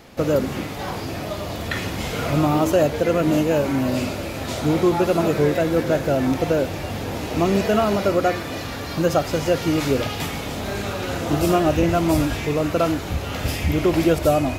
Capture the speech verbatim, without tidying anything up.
මාස ඇත්තටම මේක මේ YouTube එක මගේ ෆුල් ටයිම් ජොබ් එකක් කරනවා. මොකද මම හිතනවා මට ගොඩක් හොඳ සක්සස් එකක් කියේ කියලා. ඉතින් මම අද ඉඳන් මම පුළුවන් තරම් YouTube videos දානවා.